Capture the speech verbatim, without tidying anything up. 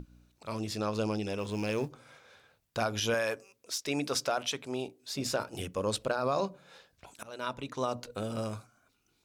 a oni si navzájom ani nerozumejú. Takže s týmito starčekmi si sa neporozprával, ale napríklad uh,